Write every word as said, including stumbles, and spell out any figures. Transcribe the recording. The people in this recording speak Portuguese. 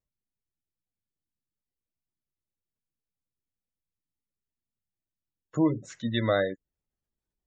Putz, que demais.